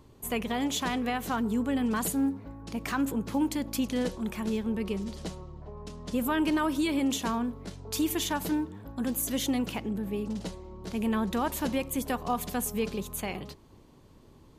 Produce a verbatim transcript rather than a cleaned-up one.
der grellen Scheinwerfer und jubelnden Massen der Kampf um Punkte, Titel und Karrieren beginnt. Wir wollen genau hier hinschauen, Tiefe schaffen und uns zwischen den Ketten bewegen. Denn genau dort verbirgt sich doch oft, was wirklich zählt.